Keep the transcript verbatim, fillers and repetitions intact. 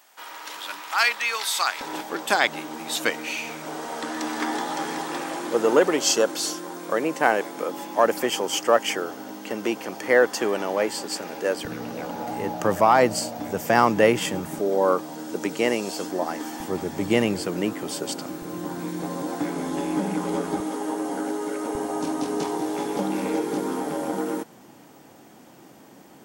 is an ideal site for tagging these fish. Well, the Liberty ships, or any type of artificial structure, can be compared to an oasis in the desert. It provides the foundation for the beginnings of life, for the beginnings of an ecosystem.